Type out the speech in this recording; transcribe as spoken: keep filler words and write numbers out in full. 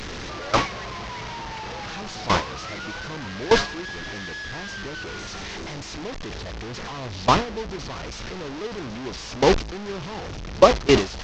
House fires have become more frequent in the past decades, and smoke detectors are a viable device in alerting you of smoke in your home. But it is